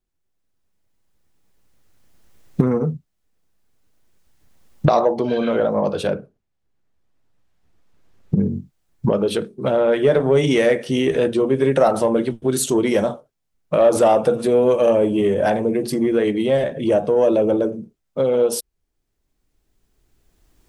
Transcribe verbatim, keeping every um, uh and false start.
Hmm. Dark of the moon वगैरह में हुआ था शायद। हम्म। बहुत अच्छा। अ, यार वही है कि अ, जो भी तेरी ट्रांसफॉर्मर की पूरी स्टोरी है ना, अ, ज्यादातर जो अ, ये एनिमेटेड सीरीज आई हुई है या तो अलग अलग